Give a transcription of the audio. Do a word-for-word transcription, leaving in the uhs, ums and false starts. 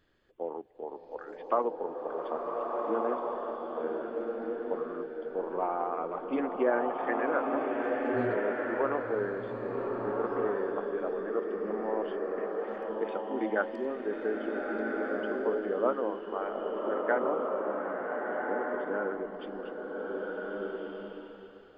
por, por, por el Estado, por, por las administraciones, eh, por, por la, la ciencia en general, ¿no? Eh, y bueno, pues eh, yo creo que los ciudadanos tenemos eh, esa obligación de ser sus ciudadanos más cercanos, bueno, pues ya desde muchísimos años.